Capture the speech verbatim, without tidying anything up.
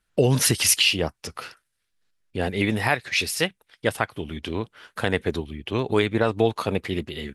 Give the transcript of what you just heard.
on sekiz kişi yattık. Yani evin her köşesi yatak doluydu, kanepe doluydu. O ev biraz bol kanepeli bir ev.